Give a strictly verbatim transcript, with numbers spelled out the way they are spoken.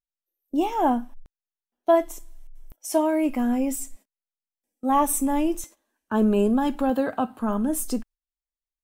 Yeah, but sorry, guys. Last night, I made my brother a promise to